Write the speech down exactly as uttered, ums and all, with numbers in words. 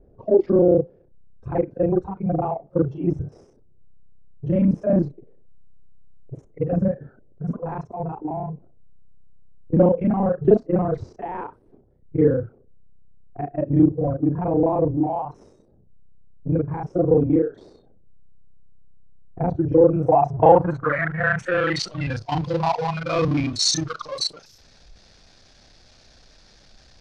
cultural type thing. We're talking about for Jesus. James says it doesn't, it doesn't last all that long. You know, in our just in our staff here at, at New Point, we've had a lot of loss in the past several years. Pastor Jordan's lost both his grandparents very recently and his uncle not long ago, who he was super close with.